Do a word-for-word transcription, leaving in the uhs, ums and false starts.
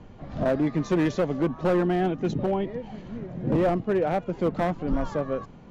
Uh, do you consider yourself a good player, man, at this point? Yeah, I'm pretty. I have to feel confident in myself at